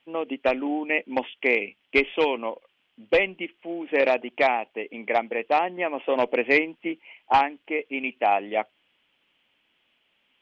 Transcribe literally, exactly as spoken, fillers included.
di talune moschee che sono ben diffuse e radicate in Gran Bretagna, ma sono presenti anche in Italia.